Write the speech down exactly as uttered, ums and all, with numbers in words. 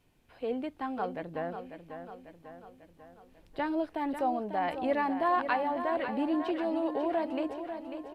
Eldi таң калдырды. Жаңылыктардын соңунда Иранда аялдар биринчи жолу оор атлетика